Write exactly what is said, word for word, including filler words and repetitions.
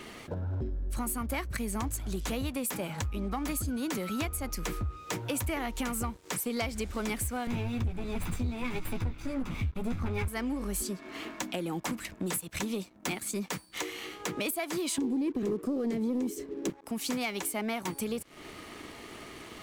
France Inter présente Les Cahiers d'Esther, une bande dessinée de Riyad Satouf. Esther a quinze ans, c'est l'âge des premières soirées, des délires stylés avec ses copines et des premières amours aussi. Elle est en couple, mais c'est privé, merci. Mais sa vie est chamboulée par le coronavirus. Confinée avec sa mère en télé...